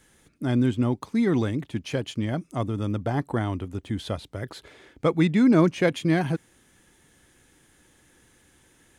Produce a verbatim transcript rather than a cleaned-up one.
And there's no clear link to Chechnya other than the background of the two suspects. But we do know Chechnya has